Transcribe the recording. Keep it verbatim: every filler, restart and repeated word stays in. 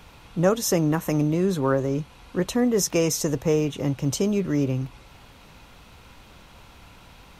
Noticing nothing newsworthy, returned his gaze to the page and continued reading.